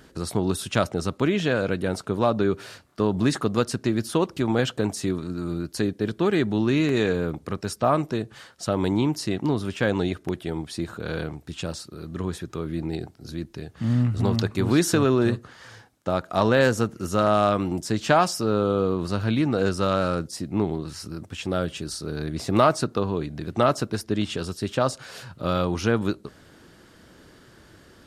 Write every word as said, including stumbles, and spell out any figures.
заснули сучасне Запоріжжя радянською владою, то близько двадцять відсотків мешканців цієї території були протестанти, саме німці. Ну, звичайно, їх потім всіх під час Другої світової війни звідти mm-hmm. знов-таки виселили. Так, але за, за цей час, взагалі, за ці, ну, починаючи з вісімнадцятого і дев'ятнадцятого сторіччя, за цей час вже